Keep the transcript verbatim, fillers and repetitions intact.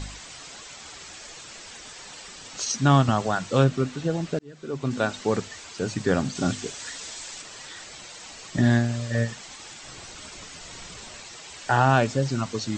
No, no aguanto. O de pronto sí aguantaría, pero con transporte. O sea, si tuviéramos transporte. Eh, ah, esa es una posibilidad.